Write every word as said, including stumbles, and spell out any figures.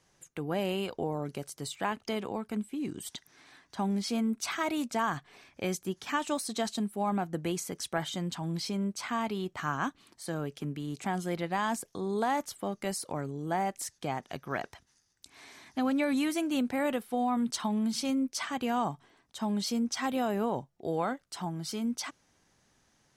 away or gets distracted or confused. 정신 차리자 is the casual suggestion form of the base expression 정신 차리다, so it can be translated as let's focus or let's get a grip. Now, when you're using the imperative form 정신 차려, 정신 차려요, or 정신 차